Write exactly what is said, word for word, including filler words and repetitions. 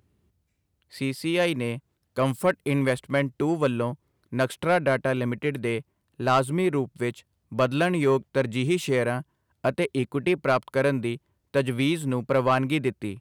ਸੀ ਸੀ ਆਈ ਨੇ comfort investment to ਵੱਲੋਂ ਨਗਸਟਰਾ data limited ਦੇ ਲਾਜ਼ਮੀ ਰੂਪ ਵਿੱਚ ਬਦਲਣਯੋਗ ਤਰਜੀਹੀ ਸ਼ੇਅਰਾਂ ਅਤੇ ਇਕੁਇਟੀ ਪ੍ਰਾਪਤ ਕਰਨ ਦੀ ਤਜਵੀਜ਼ ਨੂੰ ਪ੍ਰਵਾਨਗੀ ਦਿੱਤੀ।